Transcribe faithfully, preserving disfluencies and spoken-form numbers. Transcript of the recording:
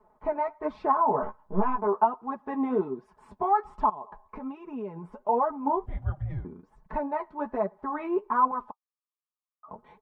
Connect the shower, lather up with the news, sports talk, comedians, or movie reviews. Connect with that three-hour